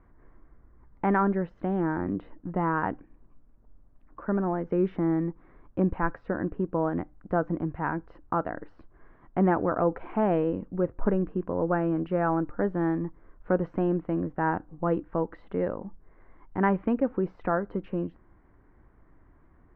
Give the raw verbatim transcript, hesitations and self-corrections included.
and understand that criminalization impacts certain people and it doesn't impact others, and that we're okay with putting people away in jail and prison for the same things that white folks do. And I think if we start to change